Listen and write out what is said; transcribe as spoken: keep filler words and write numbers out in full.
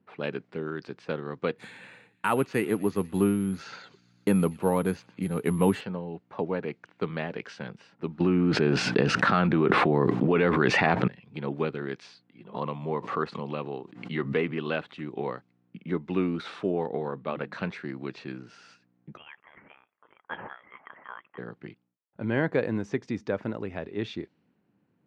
flatted thirds, et cetera. But I would say it was a blues in the broadest, you know, emotional, poetic, thematic sense. The blues as as conduit for whatever is happening, you know, whether it's, you know, on a more personal level, your baby left you, or your blues for or about a country, which is therapy. America in the sixties definitely had issues.